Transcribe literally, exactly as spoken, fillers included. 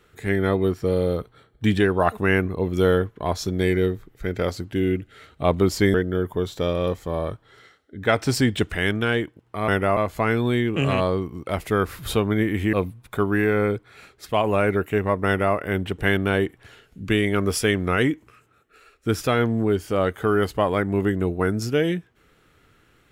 hanging out with uh, D J Rockman over there, Austin native, fantastic dude. I've uh, been seeing great nerdcore stuff. Uh, got to see Japan Night uh, out finally mm-hmm. uh, after so many of Korea Spotlight or K-pop Night Out and Japan Night being on the same night. This time with uh, Korea Spotlight moving to Wednesday.